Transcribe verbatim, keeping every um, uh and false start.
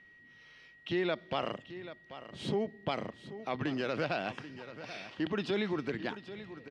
கீழே per super அப்படிங்கிறத இப்படி சொல்லி கொடுத்துருக்கேன்.